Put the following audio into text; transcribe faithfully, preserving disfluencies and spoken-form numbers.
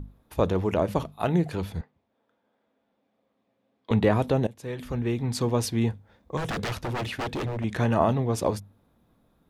Der wurde einfach angegriffen. Und der hat dann erzählt von wegen sowas wie, oh, der dachte wohl, ich würde irgendwie, keine Ahnung, was aus